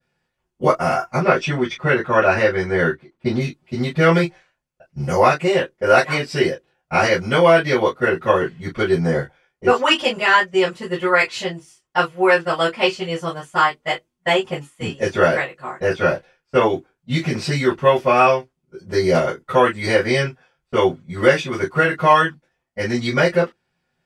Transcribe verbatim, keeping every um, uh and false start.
Well, uh, I'm not sure which credit card I have in there. Can you can you tell me? No, I can't, because I can't see it. I have no idea what credit card you put in there. It's, but we can guide them to the directions of where the location is on the site that they can see that's the right. credit card. That's right. So you can see your profile, the uh, card you have in. So you register with a credit card, and then you make up